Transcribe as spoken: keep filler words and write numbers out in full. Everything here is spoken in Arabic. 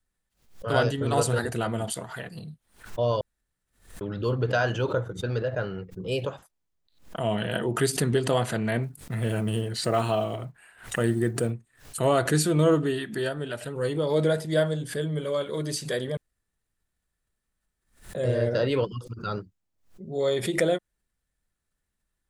طبعا دي من الفيلم ده اعظم الحاجات بجد. اللي عملها بصراحه يعني. اه، والدور بتاع الجوكر في الفيلم ده كان كان ايه تحفه. اه يعني وكريستيان بيل طبعا فنان يعني الصراحه رهيب جدا. هو كريستوفر نولان بي بيعمل افلام رهيبه. هو دلوقتي بيعمل فيلم اللي هو الاوديسي تقريبا. آه آه تقريبا، اه سمعت عنه. وفي كلام